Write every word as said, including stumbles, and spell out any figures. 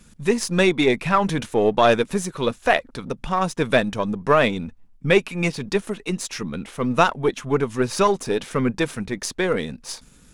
This may be accounted for by the physical effect of the past event on the brain, making it a different instrument from that which would have resulted from a different experience.